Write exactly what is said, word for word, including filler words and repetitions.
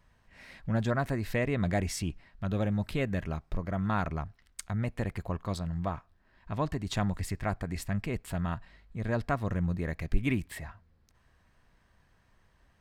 Una giornata di ferie magari sì, ma dovremmo chiederla, programmarla, ammettere che qualcosa non va. A volte diciamo che si tratta di stanchezza, ma in realtà vorremmo dire che è pigrizia.